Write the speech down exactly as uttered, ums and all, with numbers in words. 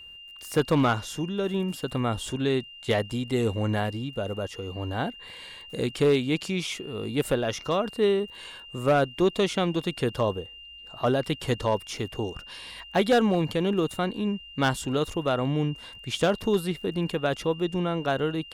سه تا محصول داریم، سه تا محصول جدید هنری برای بچهای هنر که یکیش یه فلش کارته و دو تاش هم دو تا کتابه، حالت کتاب چطور. اگر ممکنه لطفاً این محصولات رو برامون بیشتر توضیح بدین که بچه‌ها بدونن قراره